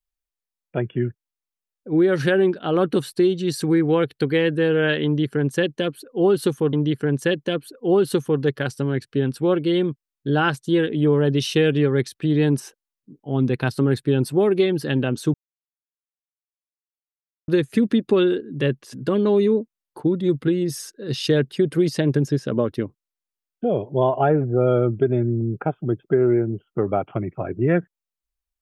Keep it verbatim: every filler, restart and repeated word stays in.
Thank you. We are sharing a lot of stages. We work together uh, in different setups, also for in different setups, also for the customer experience wargame. Last year, you already shared your experience on the customer experience wargames, and I'm super. The few people that don't know you, could you please share two, three sentences about you? Sure. Well, I've uh, been in customer experience for about twenty-five years.